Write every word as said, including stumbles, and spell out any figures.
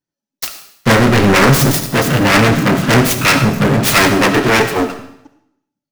Darüber hinaus ist das Erlernen von Fremdsprachen von entscheidender Bedeutung.